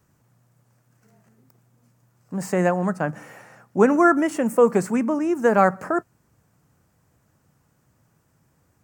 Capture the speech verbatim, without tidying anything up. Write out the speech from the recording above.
I'm going to say that one more time. When we're mission-focused, we believe that our purpose